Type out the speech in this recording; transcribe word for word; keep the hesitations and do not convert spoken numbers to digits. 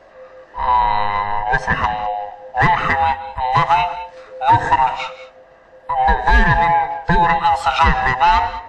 أصبح الملحمة الذي يخرج النظير من دور الانسجام ما بين